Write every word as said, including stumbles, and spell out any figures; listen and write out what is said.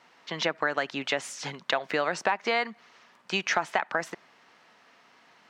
relationship where like you just don't feel respected? Do you trust that person